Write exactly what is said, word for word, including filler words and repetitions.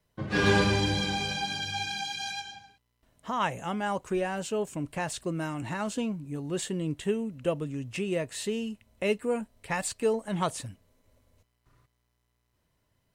Hi, I'm Al Criazzo from Catskill Mountain Housing. You're listening to W G X C, Acre, Catskill, and Hudson.